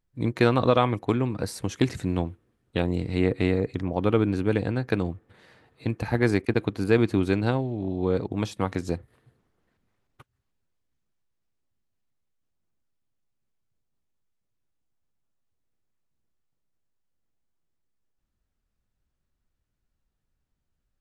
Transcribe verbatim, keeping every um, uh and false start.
يمكن انا اقدر اعمل كله، بس مشكلتي في النوم. يعني هي هي المعضله بالنسبه لي انا كنوم. انت حاجه زي كده كنت ازاي بتوزنها و... ومشيت معاك ازاي؟